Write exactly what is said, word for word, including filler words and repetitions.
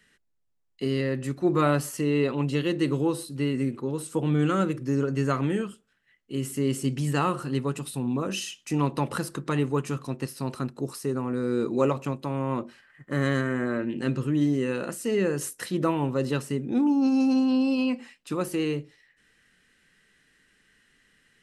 Et euh, du coup, bah, c'est, on dirait des grosses, des, des grosses Formule un avec des, des armures. Et c'est, c'est bizarre, les voitures sont moches. Tu n'entends presque pas les voitures quand elles sont en train de courser dans le... Ou alors tu entends un, un bruit euh, assez euh, strident, on va dire. C'est... mi. Tu vois, c'est...